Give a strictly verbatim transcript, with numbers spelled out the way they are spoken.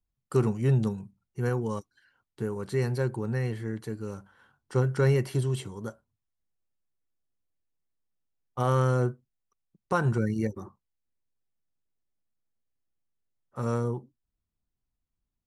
各种运动，因为我对我之前在国内是这个专专业踢足球的，呃，半专业吧，呃，